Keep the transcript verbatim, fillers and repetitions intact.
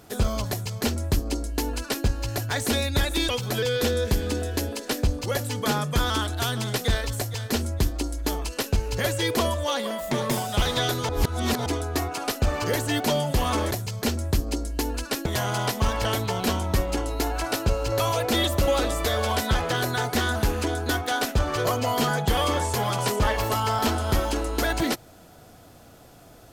I say Nadi Obule, where to Baba and Annie get. Is he born wine from Nayano? Is he born wine? Yeah, man, no, no. All these boys, they want naka, naka, naka. Oh, I just want to wipe out.